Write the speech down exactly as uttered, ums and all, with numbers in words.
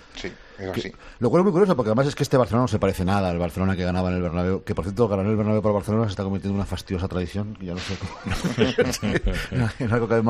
Sí, eso sí. Lo cual es muy curioso, porque además es que este Barcelona no se parece nada al Barcelona que ganaba en el Bernabéu, que por cierto ganar el Bernabéu para Barcelona se está convirtiendo en una fastidiosa tradición, que ya no sé cómo. No, es algo cada vez